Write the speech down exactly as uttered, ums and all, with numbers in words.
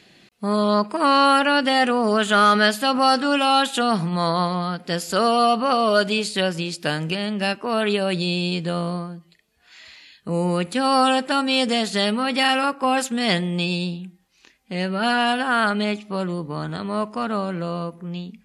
A kara de rózsám, szabadul a sahmat, szabadíts az Isten genge karjaidat. Úgy hallottam, édesem, hogy el akarsz menni, válám egy faluban nem akarol lakni.